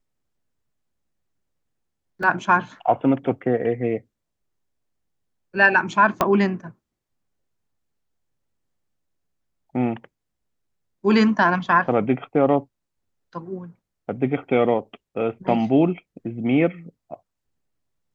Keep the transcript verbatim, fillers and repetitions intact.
لا مش عارفة. عاصمة تركيا ايه هي؟ لا لا مش عارفة، قول انت. مم. قول انت، انا مش طب عارفة. اديك اختيارات. طب قول. اديك اختيارات: ماشي. اسطنبول، ازمير،